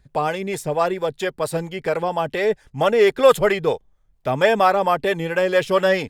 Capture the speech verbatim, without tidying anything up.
પાણીની સવારી વચ્ચે પસંદગી કરવા માટે મને એકલો છોડી દો. તમે મારા માટે નિર્ણય લેશો નહીં.